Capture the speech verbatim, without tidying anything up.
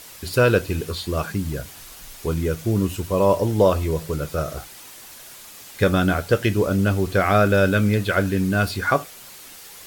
رسالة الإصلاحية وليكونوا سفراء الله وخلفاءه. كما نعتقد أنه تعالى لم يجعل للناس حق